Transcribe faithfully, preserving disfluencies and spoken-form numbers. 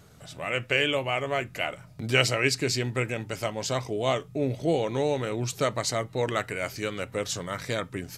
Pues vale, pelo, barba y cara. Ya sabéis que siempre que empezamos a jugar un juego nuevo me gusta pasar por la creación de personaje al principio.